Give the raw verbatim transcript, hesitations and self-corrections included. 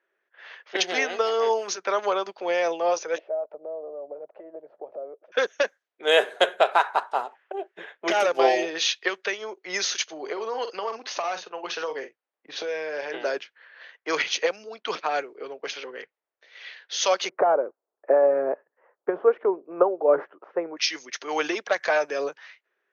Foi tipo, uhum, não, uhum. você tá namorando com ela, nossa, ela é chata, não, não, não, mas é porque ele é insuportável. Cara, bom. Mas eu tenho isso, tipo, eu não, não é muito fácil não gostar de alguém. Isso é a realidade. Hum. Eu, é muito raro eu não gostar de alguém. Só que, cara, é, pessoas que eu não gosto sem motivo, tipo, eu olhei pra cara dela